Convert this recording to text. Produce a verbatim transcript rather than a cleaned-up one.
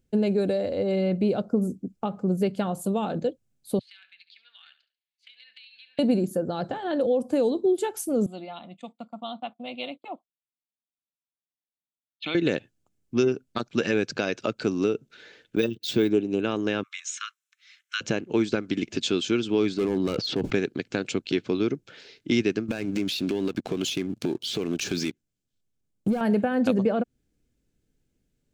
göre e, bir akıl aklı zekası vardır. Sosyal birikimi vardır. Senin denginde biri ise zaten hani orta yolu bulacaksınızdır yani. Çok da kafana takmaya gerek yok. Şöyle, aklı, aklı evet gayet akıllı ve söylenileni anlayan bir insan. Zaten o yüzden birlikte çalışıyoruz ve o yüzden onunla sohbet etmekten çok keyif alıyorum. İyi dedim, ben gideyim şimdi onunla bir konuşayım, bu sorunu çözeyim. Yani bence de Tamam. bir ara